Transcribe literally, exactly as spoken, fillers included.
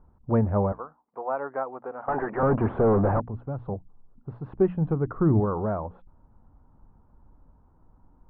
When, however, the latter got within a hundred yards or so of the helpless vessel, the suspicions of the crew were aroused.